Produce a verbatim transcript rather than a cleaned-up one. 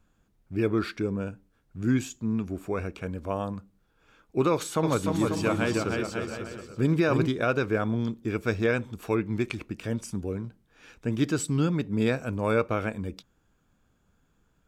Wirbelstürme, Wüsten, wo vorher keine waren. Oder auch Sommer, die jedes Jahr heißer sind. Wenn wir aber die Erderwärmung und ihre verheerenden Folgen wirklich begrenzen wollen, dann geht das nur mit mehr erneuerbarer Energie.